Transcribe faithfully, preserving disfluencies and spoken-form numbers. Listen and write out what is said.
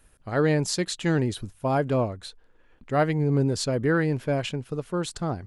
I ran six journeys with five dogs, driving them in the Siberian fashion for the first time.